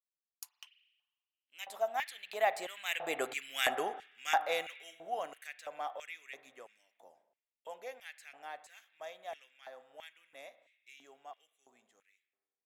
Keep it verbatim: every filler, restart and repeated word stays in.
Ng'ato ka ng'ato nigi ratiro mar bedo gi mwandu ma en owuon kata ma oriwre gi jomoko. Onge ng'ato ang'ata ma inyalo mayo mwandune e yo ma ok owinjore.